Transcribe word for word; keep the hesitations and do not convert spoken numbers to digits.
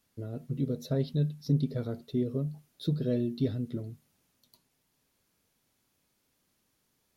Und überzeichnet sind die Charaktere, zu grell die Handlung.